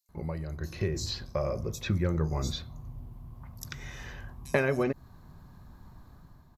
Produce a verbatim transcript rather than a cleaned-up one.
well, my younger kids, uh, the two younger ones. And I went